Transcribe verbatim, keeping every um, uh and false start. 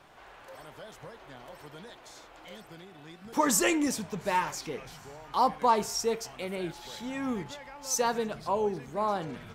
And a fast break now for the Knicks. Anthony leading the Porzingis with the basket. Up by six in a huge seven oh run.